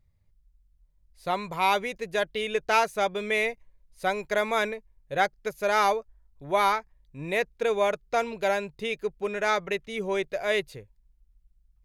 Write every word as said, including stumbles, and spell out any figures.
सम्भावित जटिलतासबमे सङ्क्रमण, रक्तस्राव, वा नेत्रवर्त्मक ग्रन्थिक पुनरावृत्ति होइत अछि।